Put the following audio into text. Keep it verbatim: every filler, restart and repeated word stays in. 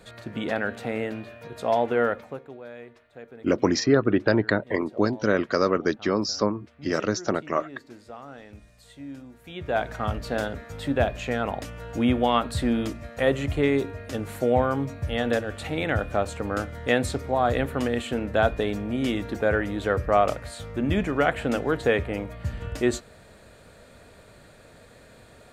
La policía británica encuentra el cadáver de Johnston y arrestan a Clark. To feed that content to that channel. We want to educate, inform, and entertain our customer and supply information that they need to better use our products. The new direction that we're taking is